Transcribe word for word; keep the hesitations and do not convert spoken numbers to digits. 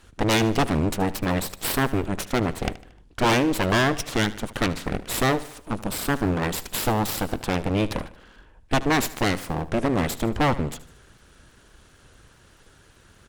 the name given to its most southern extremity, drains a large tract of country south of the southernmost source of the Tanganyika. It must therefore be the most important.